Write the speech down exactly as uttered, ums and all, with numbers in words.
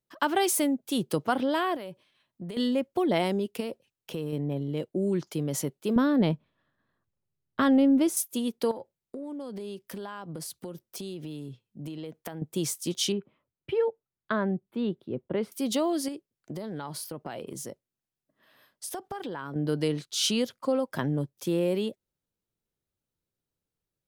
Avrai sentito parlare delle polemiche che nelle ultime settimane hanno investito uno dei club sportivi dilettantistici più antichi e prestigiosi del nostro paese. Sto parlando del Circolo Canottieri